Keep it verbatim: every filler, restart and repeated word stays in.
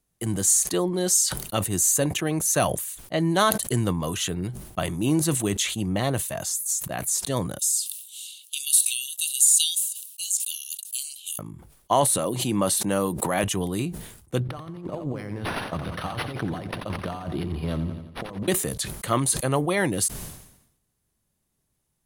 in the stillness of his centering self, and not in the motion by means of which he manifests that stillness. He must know that his self is God in him. Also, he must know gradually the dawning awareness of the cosmic light of God in him, for with it comes an awareness